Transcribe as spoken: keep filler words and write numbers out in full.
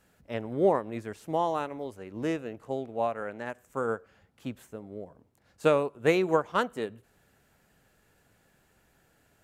and warm. These are small animals. They live in cold water, and that fur keeps them warm. So they were hunted